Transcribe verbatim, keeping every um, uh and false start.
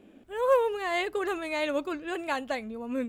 แล้วทำไงกูทำยังไงหรือว่ากูเลื่อนงานแต่งดีวะมึง